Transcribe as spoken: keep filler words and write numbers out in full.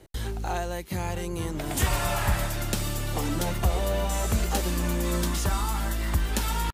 I like hiding in the dark, unlike all the other moves.